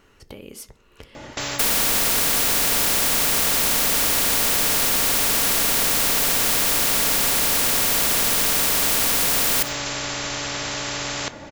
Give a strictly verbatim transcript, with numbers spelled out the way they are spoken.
days.